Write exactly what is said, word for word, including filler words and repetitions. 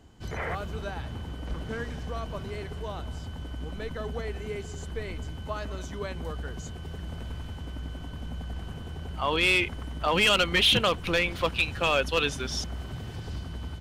Roger that. Preparing to drop on the eight o'clocks. We'll make our way to the Ace of Spades and find those U N workers. Are we... Are we on a mission or playing fucking cards? What is this?